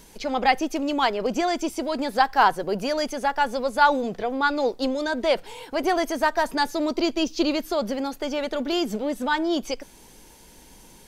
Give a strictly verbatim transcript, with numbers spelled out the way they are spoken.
Причем, обратите внимание, вы делаете сегодня заказы, вы делаете заказы в Азаум, Травманол, Иммунодев, вы делаете заказ на сумму три тысячи девятьсот девяносто девять рублей, вы звоните.